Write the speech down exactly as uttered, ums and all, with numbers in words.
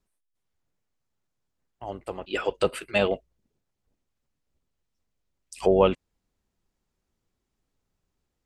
هو انت ما يحطك في دماغه. هو